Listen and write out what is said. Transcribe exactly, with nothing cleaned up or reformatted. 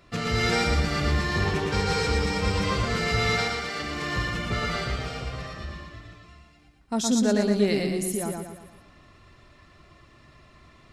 Aszynda lęgie emisja.